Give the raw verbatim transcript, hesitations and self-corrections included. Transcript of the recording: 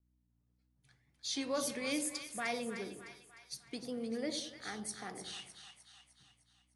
She was raised bilingual, speaking English and Spanish.